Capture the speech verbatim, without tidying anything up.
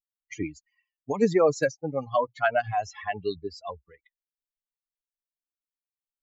trees. What is your assessment on how China has handled this outbreak?